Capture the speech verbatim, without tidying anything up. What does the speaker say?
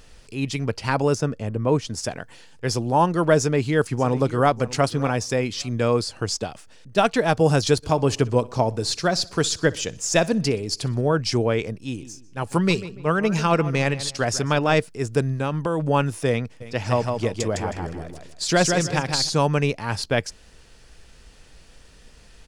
Aging Metabolism and Emotion Center. There's a longer resume here if you want to look her up, but trust me when I say she knows her stuff. Doctor Epple has just published a book called The Stress Prescription, Seven Days to More Joy and Ease. Now for me, learning how to manage stress in my life is the number one thing to help get to a happier life. Stress impacts so many aspects